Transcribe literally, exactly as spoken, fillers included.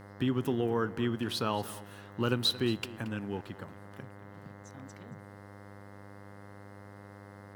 Be with the Lord, be with yourself, let him speak, and then we'll keep going.